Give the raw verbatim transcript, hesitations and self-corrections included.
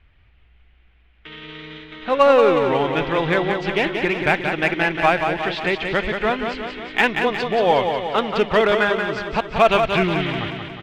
Hello, Roland Mithril here once again, getting back to the Mega Man five Ultra Stage Perfect runs, and once more, unto Proto Man's Putt-Putt of Doom.